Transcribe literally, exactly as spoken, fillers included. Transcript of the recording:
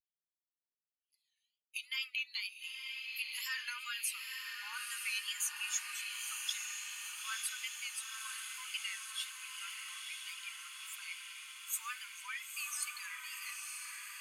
In nineteen ninety, India novels on all the various issues subject. Once on a Facebook organization in nineteen twenty-five for the World Peace Security and